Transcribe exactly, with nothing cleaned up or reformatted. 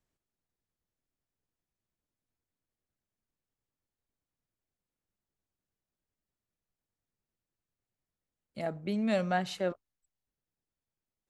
Ya bilmiyorum ben şey